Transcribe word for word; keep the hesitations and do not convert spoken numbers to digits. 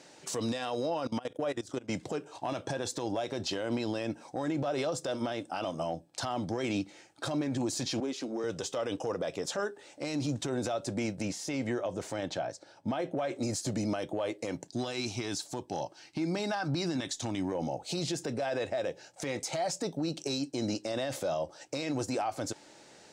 From now on, Mike White is going to be put on a pedestal like a Jeremy Lin or anybody else that might, I don't know, Tom Brady, come into a situation where the starting quarterback gets hurt and he turns out to be the savior of the franchise. Mike White needs to be Mike White and play his football. He may not be the next Tony Romo. He's just a guy that had a fantastic week eight in the N F L and was the offensive